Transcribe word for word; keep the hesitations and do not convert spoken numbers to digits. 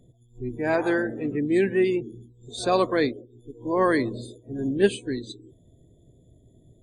We gather in community to celebrate the glories and the mysteries